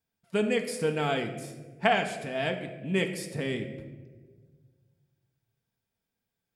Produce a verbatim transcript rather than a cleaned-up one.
The Knicks tonight. Hashtag Knicks tape.